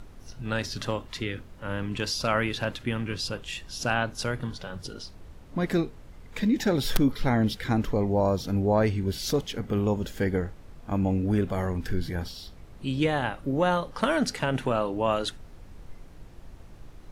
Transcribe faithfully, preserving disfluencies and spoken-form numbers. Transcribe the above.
It's nice to talk to you. I'm just sorry it had to be under such sad circumstances. Michael, can you tell us who Clarence Cantwell was and why he was such a beloved figure among wheelbarrow enthusiasts? Yeah, well, Clarence Cantwell was